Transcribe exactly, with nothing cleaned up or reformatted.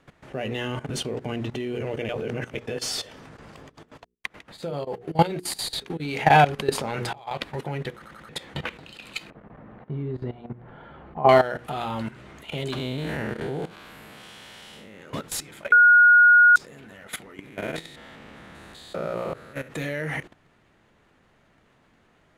right now. This is what we're going to do, and we're going to automatically make this. So once we have this on top, we're going to create using our um, handy tool. And let's see if I can get it in there for you guys. So right there.